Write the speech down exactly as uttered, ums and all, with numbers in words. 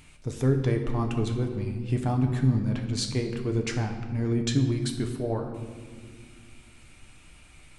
The third day Pont was with me, he found a coon that had escaped with a trap nearly two weeks before.